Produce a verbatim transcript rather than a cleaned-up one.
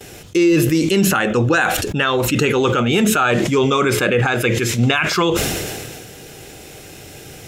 is the inside, the weft. Now, if you take a look on the inside, you'll notice that it has like this natural